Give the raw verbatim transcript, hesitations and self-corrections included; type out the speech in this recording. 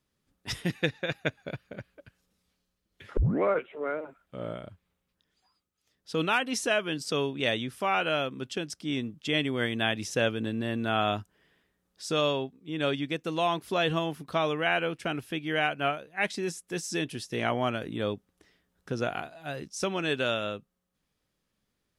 Much, man. Uh, so ninety-seven. So yeah, you fought uh, Machunsky in January ninety-seven, and then uh, so you know you get the long flight home from Colorado, trying to figure out. Now, actually, this this is interesting. I want to you know because I, I someone had uh